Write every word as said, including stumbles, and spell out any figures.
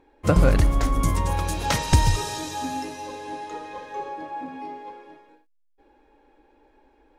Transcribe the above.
the hood.